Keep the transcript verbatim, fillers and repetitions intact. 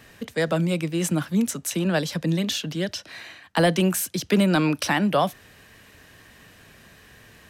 Wäre bei mir gewesen, nach Wien zu ziehen, weil ich habe in Linz studiert. Allerdings, ich bin in einem kleinen Dorf.